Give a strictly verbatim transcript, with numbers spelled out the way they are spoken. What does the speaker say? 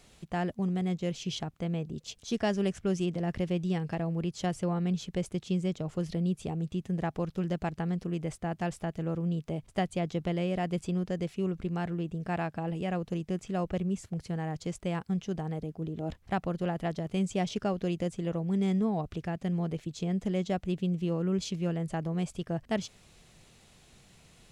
un manager și șapte medici. Și cazul exploziei de la Crevedia, în care au murit șase oameni și peste cincizeci au fost răniți, amintit în raportul Departamentului de Stat al Statelor Unite. Stația G P L era deținută de fiul primarului din Caracal, iar autoritățile au permis funcționarea acesteia în ciuda neregulilor. Raportul atrage atenția și că autoritățile române nu au aplicat în mod eficient legea privind violul și violența domestică, dar și